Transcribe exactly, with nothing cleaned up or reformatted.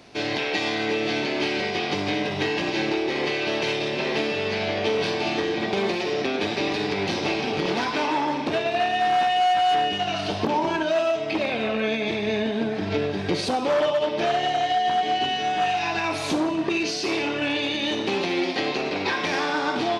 Some old bed I'll soon be sharing. I got